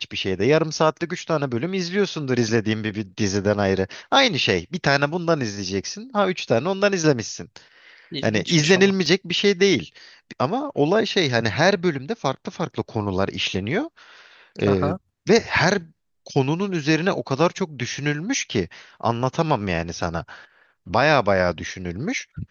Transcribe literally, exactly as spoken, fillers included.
Hiçbir şeyde yarım saatlik üç tane bölüm izliyorsundur izlediğin bir, bir diziden ayrı. Aynı şey. Bir tane bundan izleyeceksin. Ha üç tane ondan izlemişsin. Hani İlginçmiş ama. izlenilmeyecek bir şey değil. Ama olay şey hani her bölümde farklı farklı konular işleniyor. Ee, Aha. Ve her konunun üzerine o kadar çok düşünülmüş ki anlatamam yani sana. Baya baya düşünülmüş.